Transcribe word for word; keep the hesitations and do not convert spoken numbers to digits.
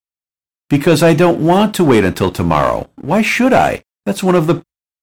Because I don't want to wait until tomorrow. Why should I? That's one of the